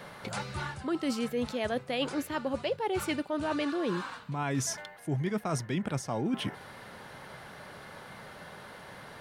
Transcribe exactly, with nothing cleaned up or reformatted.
Muitos dizem que ela tem um sabor bem parecido com o do amendoim. Mas formiga faz bem para a saúde?